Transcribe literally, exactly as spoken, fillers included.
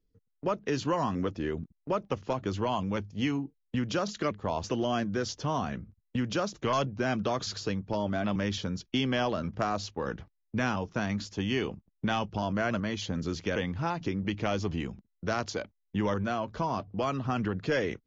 What is wrong with you? What the fuck is wrong with you? You just got crossed the line this time. You just goddamn doxing Palm Animations email and password. Now thanks to you, now Palm Animations is getting hacking because of you. That's it. You are now caught one hundred K.